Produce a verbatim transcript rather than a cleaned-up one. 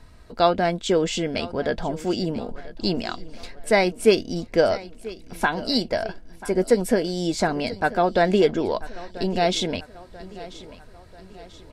高端就是美国的同父异母疫苗，在这一个防疫的这个政策意义上面，把高端列入哦，应该是美。